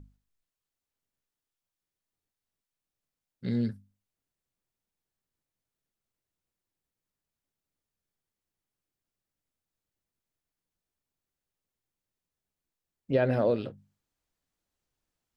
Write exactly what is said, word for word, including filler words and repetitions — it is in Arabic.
امم. يعني هقول لك،